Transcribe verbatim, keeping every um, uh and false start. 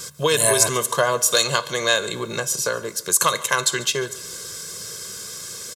weird yeah. wisdom of crowds thing happening there that you wouldn't necessarily expect. It's kind of counterintuitive.